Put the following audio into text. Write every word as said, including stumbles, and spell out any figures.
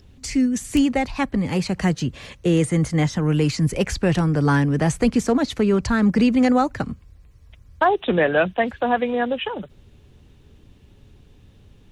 to see that happen. Aisha Kaji is international relations expert on the line with us. Thank you so much for your time. Good evening and welcome. Hi, Jamila. Thanks for having me on the show.